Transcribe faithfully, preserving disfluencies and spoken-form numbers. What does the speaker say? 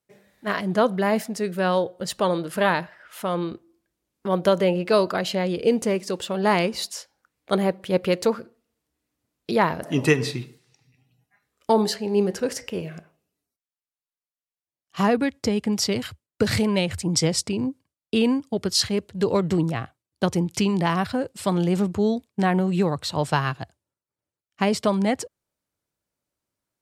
Nou, en dat blijft natuurlijk wel een spannende vraag. Van, want dat denk ik ook, als jij je intakt op zo'n lijst, dan heb je, heb je toch... ja, intentie. Om misschien niet meer terug te keren. Huibert tekent zich begin negentien zestien in op het schip de Orduña, dat in tien dagen van Liverpool naar New York zal varen. Hij is dan net